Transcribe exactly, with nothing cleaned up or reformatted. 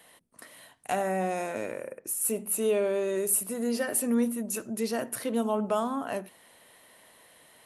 Euh, c'était, euh, c'était déjà, ça nous mettait di- déjà très bien dans le bain. Euh,